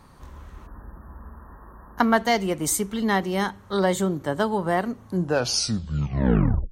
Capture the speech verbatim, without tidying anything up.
En matèria disciplinària, la Junta de Govern decidirà.